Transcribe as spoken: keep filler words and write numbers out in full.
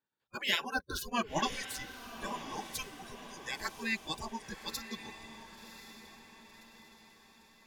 আমি এমন একটা সময় বড় হয়েছি যখন লোকজন মুখে মুখে দেখা করে কথা বলতে পছন্দ করত।